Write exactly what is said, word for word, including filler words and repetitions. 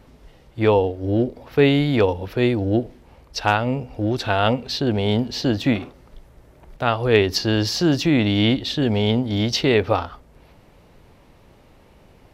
有无非有非无，常无常是名四句。大会此四句里是名一切法。